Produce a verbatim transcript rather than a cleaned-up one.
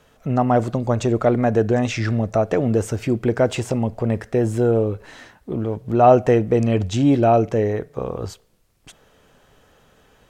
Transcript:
N-am mai avut un concediu ca lumea de doi ani și jumătate, unde să fiu plecat și să mă conectez la alte energii, la alte